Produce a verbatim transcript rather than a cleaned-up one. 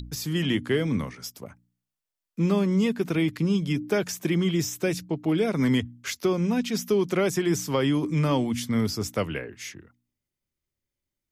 с великое множество. Но некоторые книги так стремились стать популярными, что начисто утратили свою научную составляющую.